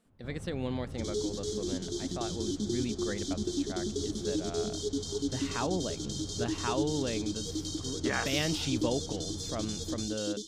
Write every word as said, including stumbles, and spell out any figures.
If I could say one more thing about Goldust Woman, I thought what was really great about this track is that uh, the howling, the howling, the, yes. the banshee vocals from from the